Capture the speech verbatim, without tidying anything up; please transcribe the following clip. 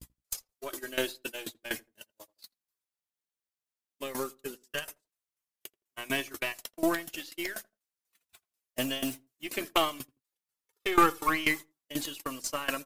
what your nose-to-nose measurement was. Come over to the steps. I measure back four inches here, and then you can come two or three inches from the side. I'm